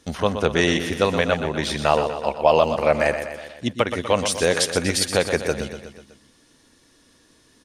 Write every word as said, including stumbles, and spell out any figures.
Confronta bé i fidelment amb l'original, al qual em remet, i perquè conste expedisc aquest edit.